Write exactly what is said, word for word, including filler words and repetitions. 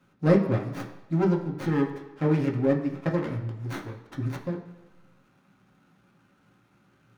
Likewise, you will have observed how he had run the other end of the slip to his foot.